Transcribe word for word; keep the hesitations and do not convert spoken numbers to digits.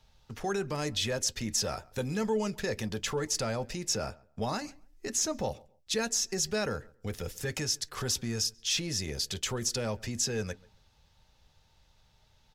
Supported by Jets Pizza, the number one pick in Detroit-style pizza. Why? It's simple. Jets is better. With the thickest, crispiest, cheesiest Detroit-style pizza in the